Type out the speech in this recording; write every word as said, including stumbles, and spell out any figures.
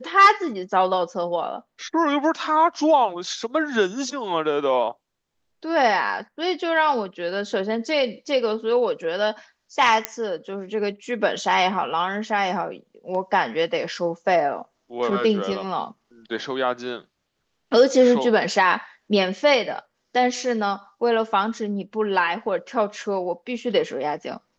他自己遭到车祸了。是又不是他撞了，什么人性啊，这都。对啊，所以就让我觉得，首先这这个，所以我觉得下一次就是这个剧本杀也好，狼人杀也好，我感觉得收费了，收定金了，得收押金，尤其是剧本杀免费的，但是呢，为了防止你不来或者跳车，我必须得收押金。